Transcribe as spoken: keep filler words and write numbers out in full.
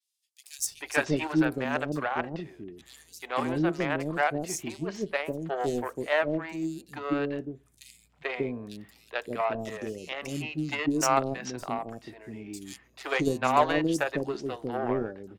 because he was a man of gratitude. You know, he was a man of gratitude. He was thankful for every good thing that God did, and he did not miss an opportunity to acknowledge that it was the Lord